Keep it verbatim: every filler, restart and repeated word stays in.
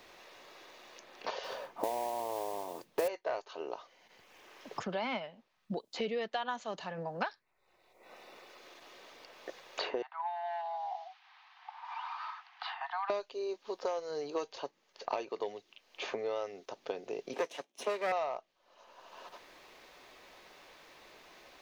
어, 때에 따라 달라. 그래? 뭐 재료에 따라서 다른 건가? 재료, 재료라기보다는 이거 자, 아 이거 너무 중요한 답변인데 이거 자체가